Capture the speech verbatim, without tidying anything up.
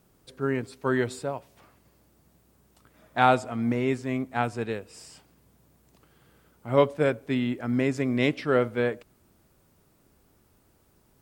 experience for yourself, as amazing as it is. I hope that the amazing nature of it